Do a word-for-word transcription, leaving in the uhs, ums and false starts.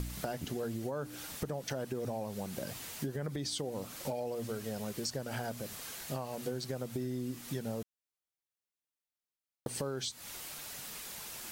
back to where you were, but don't try to do it all in one day. You're going to be sore all over again. Like, it's going to happen. Um, there's going to be, you know, the first